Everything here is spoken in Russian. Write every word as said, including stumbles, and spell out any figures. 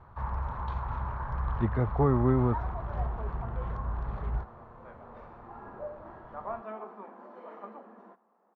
И какой вывод?